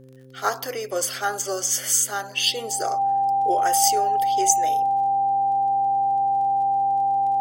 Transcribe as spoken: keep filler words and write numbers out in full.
Hattori was Hanzo's son Shinzo, who assumed his name.